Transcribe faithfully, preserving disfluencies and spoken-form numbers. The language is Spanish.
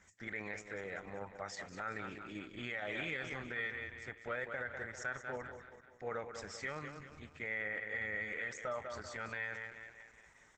tienen este amor pasional y, y, y ahí es donde se puede caracterizar por, por obsesión y que eh, esta obsesión es